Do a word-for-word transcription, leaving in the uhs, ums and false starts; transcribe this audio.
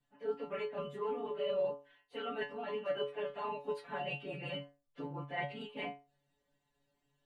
तो, तो बड़े कमजोर हो गए हो, चलो मैं तुम्हारी मदद करता हूँ कुछ खाने के लिए। तो बोलता है ठीक है।